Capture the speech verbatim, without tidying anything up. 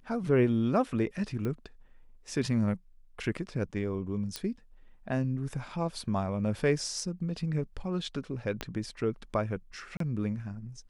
How very lovely Etty looked, sitting on a cricket at the old woman's feet, and with a half-smile on her face, submitting her polished little head to be stroked by her trembling hands.